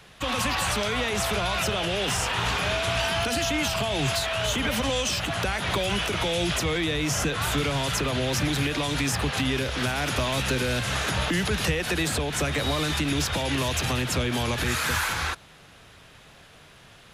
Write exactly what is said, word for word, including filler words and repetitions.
Und das ist das zwei eins für H C Ramos. Das ist eiskalt. Scheibenverlust, dann kommt der Goal zwei eins für H C Ramos. Muss man nicht lange diskutieren, wer da der äh, Übeltäter ist, sozusagen. Valentin Nussbaum lässt sich da nicht zweimal bitten.